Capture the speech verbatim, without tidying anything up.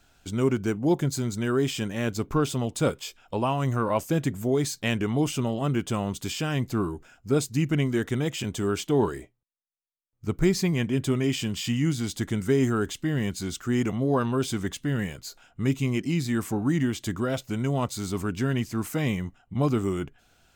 It's noted that Wilkinson's narration adds a personal touch, allowing her authentic voice and emotional undertones to shine through, thus deepening their connection to her story. The pacing and intonation she uses to convey her experiences create a more immersive experience, making it easier for readers to grasp the nuances of her journey through fame, motherhood,